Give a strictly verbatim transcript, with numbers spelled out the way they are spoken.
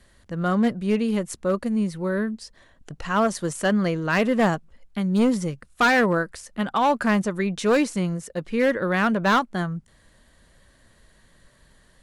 The moment Beauty had spoken these words, the palace was suddenly lighted up, and music, fireworks, and all kinds of rejoicings appeared around about them.